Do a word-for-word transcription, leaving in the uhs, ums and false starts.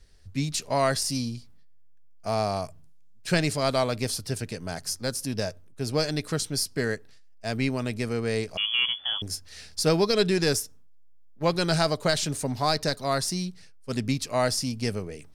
Beach R C, uh, twenty-five dollars gift certificate, Max. Let's do that because we're in the Christmas spirit and we want to give away things. So we're going to do this. We're going to have a question from High Tech R C for the Beach R C giveaway.